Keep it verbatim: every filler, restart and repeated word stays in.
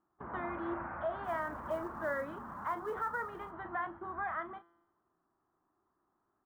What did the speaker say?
thirty a m in Surrey, and we have our meetings in Vancouver and